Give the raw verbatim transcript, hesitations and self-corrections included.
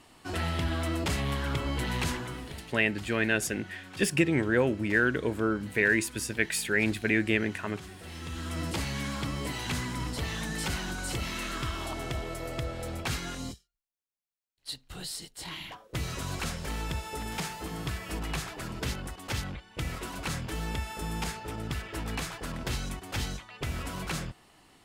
Plan to join us in just getting real weird over very specific strange video game and comic to Pussy Town.